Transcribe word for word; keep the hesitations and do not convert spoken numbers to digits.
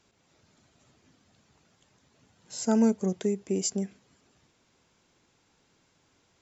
самые крутые песни